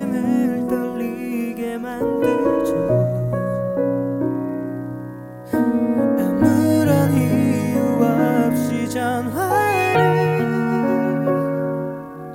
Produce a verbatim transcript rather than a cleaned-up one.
늘 떨리게 만들죠. 아무런 이유 없이 전화를